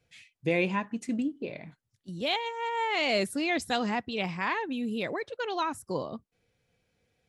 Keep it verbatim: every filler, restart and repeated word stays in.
Very happy to be here. Yes, we are so happy to have you here. Where'd you go to law school?